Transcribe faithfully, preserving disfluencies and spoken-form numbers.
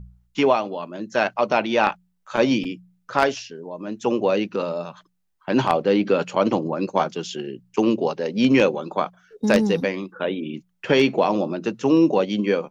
希望我们在澳大利亚可以开始我们中国一个很好的一个传统文化，就是中国的音乐文化，在这边可以推广我们的中国音乐